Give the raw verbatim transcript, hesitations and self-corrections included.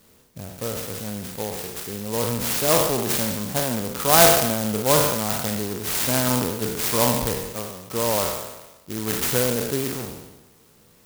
Uh, first, and both the Lord himself will descend from heaven with a cry of command, the voice of an archangel, with the sound of the trumpet of God. He would turn the people